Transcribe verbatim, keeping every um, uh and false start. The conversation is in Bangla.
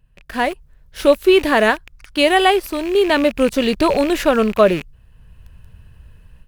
ব্যাখ্যায়, শফিঈ ধারা কেরালায় সুন্নি নামে প্রচলিত অনুসরণ করে।